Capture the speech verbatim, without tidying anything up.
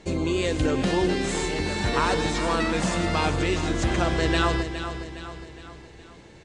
Me in the booth, I just wanted to see my visions coming out.